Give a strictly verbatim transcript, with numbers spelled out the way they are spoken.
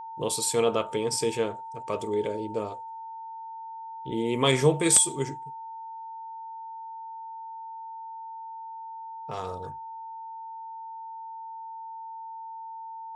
Nossa Senhora da Penha seja a padroeira aí da. E mas João Pessoa. Ah,